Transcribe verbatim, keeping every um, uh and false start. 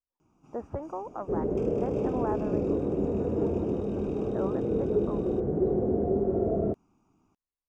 The single erect thick and leathery elliptic oval